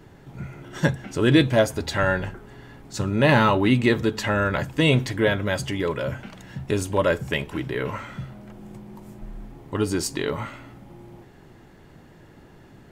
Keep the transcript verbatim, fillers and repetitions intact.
So they did pass the turn. So now we give the turn, I think, to Grandmaster Yoda, is what I think we do. What does this do?